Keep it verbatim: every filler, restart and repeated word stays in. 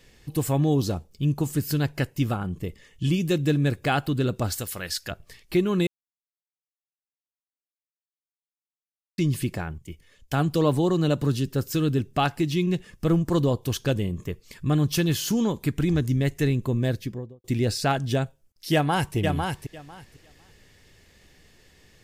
molto famosa in confezione accattivante, leader del mercato della pasta fresca, che non è significanti. Tanto lavoro nella progettazione del packaging per un prodotto scadente, ma non c'è nessuno che prima di mettere in commercio i prodotti li assaggia? Chiamatemi. Chiamate. Chiamate.